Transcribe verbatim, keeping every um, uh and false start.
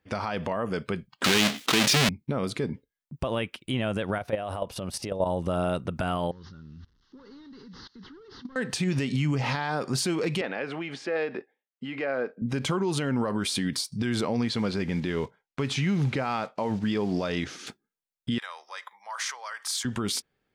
the high bar of it, but great, great scene. No, it was good. But like, you know, that Raphael helps him steal all the, the bells. And... Well, and it's, it's really smart too that you have, so again, as we've said, you got the turtles are in rubber suits. There's only so much they can do, but you've got a real life, you know, like martial arts super